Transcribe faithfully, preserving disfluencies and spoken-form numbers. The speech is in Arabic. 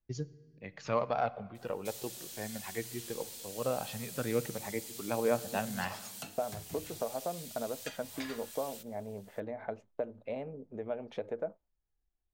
اذا يعني سواء بقى كمبيوتر او لابتوب، فاهم؟ الحاجات دي بتبقى متطوره عشان يقدر يواكب الحاجات دي كلها ويعرف يتعامل معاها. فاهمك. بص صراحة أنا بس عشان في نقطة يعني مخليها حتى الآن دماغي متشتتة.